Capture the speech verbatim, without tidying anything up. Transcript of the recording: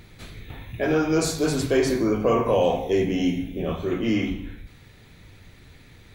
And then this, this is basically the protocol A B, you know, through E.